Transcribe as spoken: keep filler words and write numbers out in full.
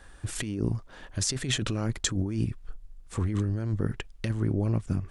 and feel as if he should like to weep, for he remembered every one of them.